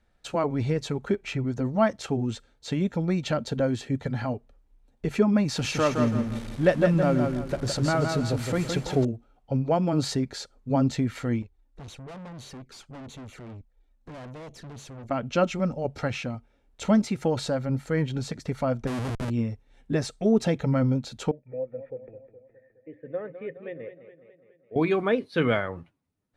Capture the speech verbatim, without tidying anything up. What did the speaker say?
That's why we're here to equip you with the right tools so you can reach out to those who can help. If your mates are struggling, let them know that the Samaritans are free to call on one one six, one two three. That's one one six, one two three. They are there to listen without judgment or pressure, twenty-four seven, three hundred sixty-five days of the year. Let's all take a moment to talk more than football. It's the ninetieth minute. All your mates around.